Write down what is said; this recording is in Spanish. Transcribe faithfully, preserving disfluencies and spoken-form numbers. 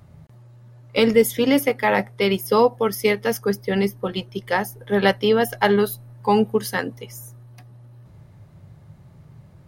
El desfile se caracterizó por ciertas cuestiones políticas relativas a los concursantes.